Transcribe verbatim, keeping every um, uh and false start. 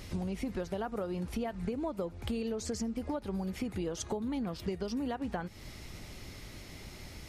municipios de la provincia, de modo que los sesenta y cuatro municipios con menos de dos mil habitantes